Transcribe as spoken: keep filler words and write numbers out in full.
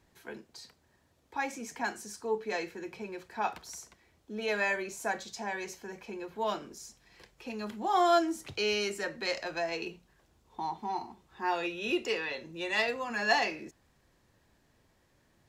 different. Pisces, Cancer, Scorpio for the King of Cups. Leo, Aries, Sagittarius for the King of Wands. King of Wands is a bit of a, ha ha, how are you doing? You know, one of those.